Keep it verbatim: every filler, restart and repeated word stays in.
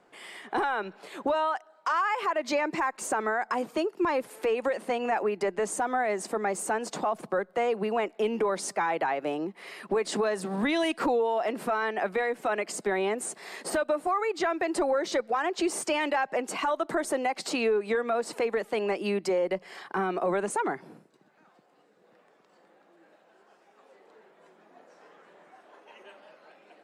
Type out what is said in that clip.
Um, well, I had a jam-packed summer. I think my favorite thing that we did this summer is for my son's twelfth birthday, we went indoor skydiving, which was really cool and fun, a very fun experience. So before we jump into worship, why don't you stand up and tell the person next to you your most favorite thing that you did um, over the summer.